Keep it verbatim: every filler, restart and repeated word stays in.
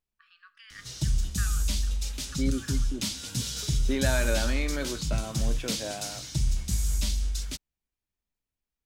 Sí, sí, sí. Sí, la verdad a mí me gustaba mucho, o sea,